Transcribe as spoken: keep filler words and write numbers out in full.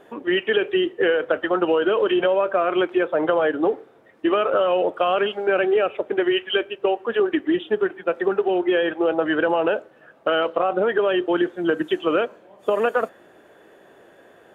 വീട്ടിലെത്തി തട്ടിക്കൊണ്ടുപോയത്. ഒരു ഇനോവ കാറിലെത്തിയ സംഘമായിരുന്നു. ഇവർ കാറിൽ നിന്നിറങ്ങി അഷ്റഫിന്റെ വീട്ടിലെത്തി തോക്ക് ചൂണ്ടി ഭീഷണിപ്പെടുത്തി തട്ടിക്കൊണ്ടുപോവുകയായിരുന്നു എന്ന വിവരമാണ് പ്രാഥമികമായി പോലീസിന് ലഭിച്ചിട്ടുള്ളത്. സ്വർണ്ണക്കടത്ത്